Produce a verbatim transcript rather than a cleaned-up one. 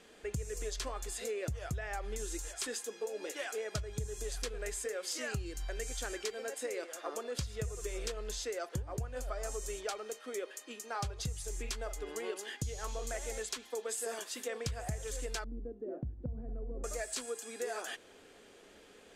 They in the bitch crunk as hell, loud music, system booming. Everybody in the bitch feeling theyself. Shit, a nigga tryna get in a tail. I wonder if she ever been here on the shelf. I wonder if I ever be y'all in the crib, eating all the chips and beating up the ribs. Yeah, I'm a Mac and it speak for itself. She gave me her address, can I be the death? Don't have no rubber, got two or three there.